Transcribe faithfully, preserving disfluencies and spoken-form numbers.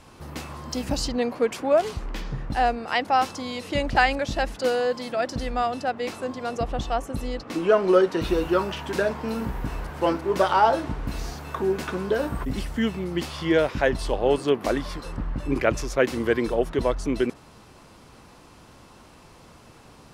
Die verschiedenen Kulturen, ähm, einfach die vielen kleinen Geschäfte, die Leute, die immer unterwegs sind, die man so auf der Straße sieht. Die jungen Leute hier, junge Studenten von überall, Schulkinder. Ich fühle mich hier halt zu Hause, weil ich eine ganze Zeit im Wedding aufgewachsen bin.